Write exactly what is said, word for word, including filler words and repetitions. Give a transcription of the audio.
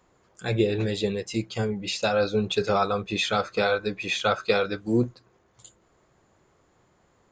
اگه علم ژنتیک کمی بیشتر از اون چه تا الان پیشرفت کرده پیشرفت کرده بود